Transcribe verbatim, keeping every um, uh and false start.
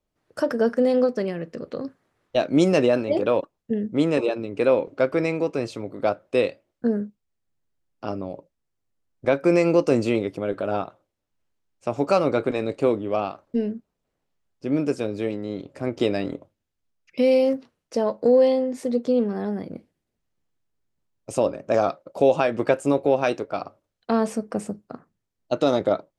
各学年ごとにあるってこと？いや、みんなでやんねんけえど、うん。みんなでやんねんけど、学年ごとに種目があって、うん。あの、学年ごとに順位が決まるから、さ、他の学年の競技はうん。自分たちの順位に関係ないんよ。へえ、じゃあ応援する気にもならないね。そうね。だから、後輩、部活の後輩とか、ああ、そっかそっか。あとはなんか、